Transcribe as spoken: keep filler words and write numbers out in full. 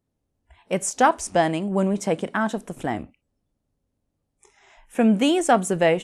It stops burning when we take it out of the flame. From these observations,